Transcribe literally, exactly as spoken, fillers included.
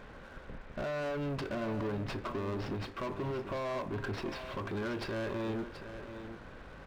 And I'm going to close this problem report because it's fucking irritating.